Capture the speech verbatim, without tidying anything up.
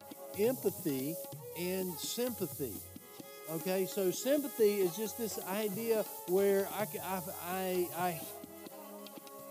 empathy and sympathy. Okay, so sympathy is just this idea where I, I, I, I